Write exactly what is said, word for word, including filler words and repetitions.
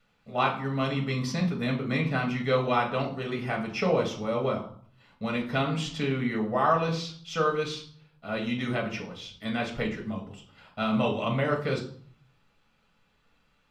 want your money being sent to them, but many times you go, well, I don't really have a choice. Well, well, when it comes to your wireless service, uh, you do have a choice, and that's Patriot Mobile's. Uh, Mobile. America's